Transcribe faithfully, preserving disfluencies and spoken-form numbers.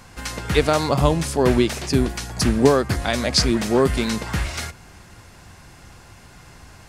If I'm home for a week to, to work, I'm actually working